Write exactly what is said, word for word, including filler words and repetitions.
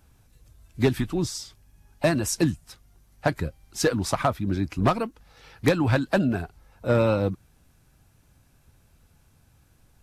قال في تونس أنا سألت هكا، سألوا صحافي من جريدة المغرب قالوا هل أن آه